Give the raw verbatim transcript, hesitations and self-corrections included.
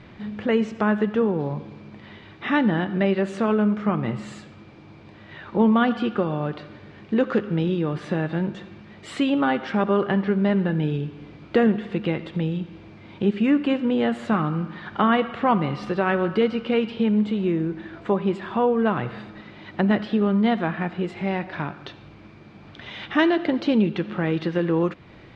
placed by the door, Hannah made a solemn promise. Almighty God, look at me, your servant. See my trouble and remember me. Don't forget me. If you give me a son, I promise that I will dedicate him to you for his whole life, and that he will never have his hair cut. Hannah continued to pray to the Lord